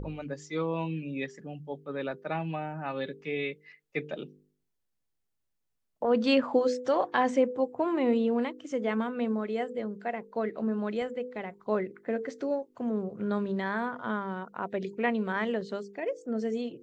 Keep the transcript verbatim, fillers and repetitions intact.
recomendación y decirme un poco de la trama, a ver qué, qué tal. Oye, justo hace poco me vi una que se llama Memorias de un Caracol o Memorias de Caracol. Creo que estuvo como nominada a, a película animada en los Oscars. No sé si